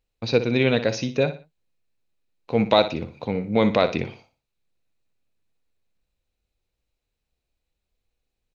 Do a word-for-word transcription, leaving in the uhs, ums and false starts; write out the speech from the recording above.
O sea, tendría una casita con patio, con buen patio.